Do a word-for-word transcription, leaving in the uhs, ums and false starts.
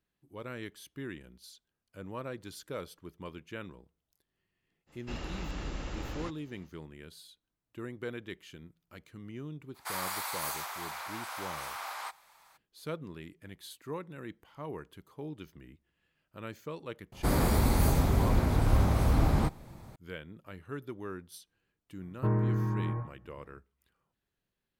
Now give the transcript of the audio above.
what I experience, and what I discussed with Mother General. In the evening, before leaving Vilnius, during benediction, I communed with God the Father for a brief while. Suddenly, an extraordinary power took hold of me, and I felt like a child. Then I heard the words, "Do not be afraid, my daughter.